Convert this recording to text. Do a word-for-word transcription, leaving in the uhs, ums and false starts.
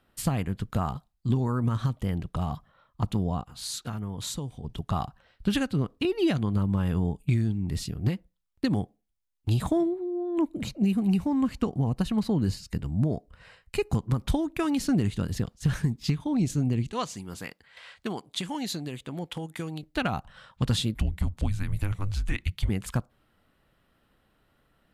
スタイルとか、ローアマンハッテンとか、あとは、あの、ソーホとか、どちらかというとエリアの名前を言うんですよね。でも、日本の、日本、日本の人、まあ私もそうですけども、結構、まあ東京に住んでる人はですよ。地方に住んでる人はすいません。でも、地方に住んでる人も東京に行ったら、私東京っぽいぜみたいな感じで駅名使って、